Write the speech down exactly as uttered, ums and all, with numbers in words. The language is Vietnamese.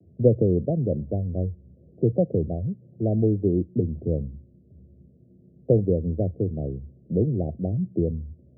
Về từ đã nhận ra ngay thì có thể nói là mùi vị bình thường. Công việc gia sư này đúng là đáng tiền